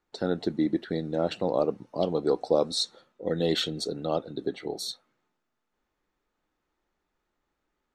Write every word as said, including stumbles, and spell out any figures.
tended to be between national auto automobile clubs or nations and not individuals.